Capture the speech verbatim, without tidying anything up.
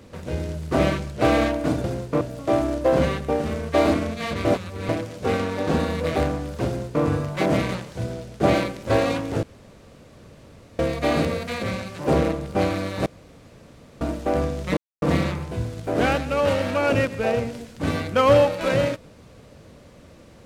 Got no money, baby, no baby.